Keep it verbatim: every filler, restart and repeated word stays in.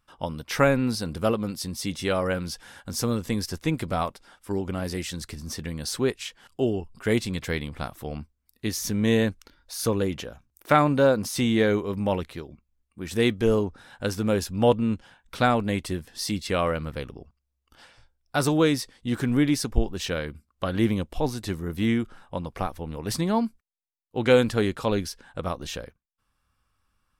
on the trends and developments in C T R Ms and some of the things to think about for organizations considering a switch or creating a trading platform, is Samir Soleja, founder and C E O of Molecule, which they bill as the most modern cloud-native C T R M available. As always, you can really support the show by leaving a positive review on the platform you're listening on, or go and tell your colleagues about the show.